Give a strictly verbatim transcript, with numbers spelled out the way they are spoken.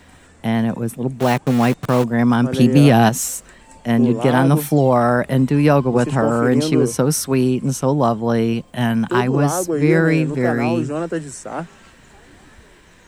and it was a little black and white program on P B S. And you'd get on the floor and do yoga with her, and she was so sweet and so lovely. And I was very, very